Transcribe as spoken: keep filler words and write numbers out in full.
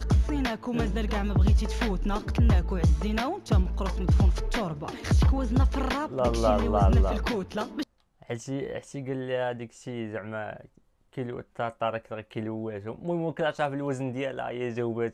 قصيناكو مازال كاع ما بغيتي تفوتنا قتلناكو عزينا وانت مقروط مدفون في التربه خصك وزنا في الراب داكشي اللي وزنا في الكتله حيتي حيتي قال لي هذاك الشيء زعما كيلو الطاطا راك كيلوات المهم كل عطاها بالوزن ديالها هي جاوبات